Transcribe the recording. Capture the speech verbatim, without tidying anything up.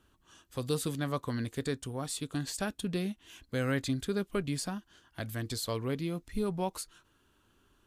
For those who've never communicated to us, you can start today by writing to the producer, Adventist World Radio, P O Box